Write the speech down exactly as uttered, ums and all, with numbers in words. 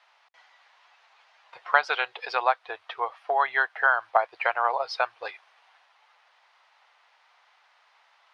The President is elected to a four-year term by the General Assembly.